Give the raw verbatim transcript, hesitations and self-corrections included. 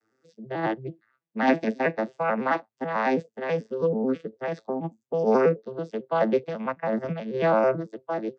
cidade, mas de certa forma traz, traz luxo, traz conforto, você pode ter uma casa melhor, você pode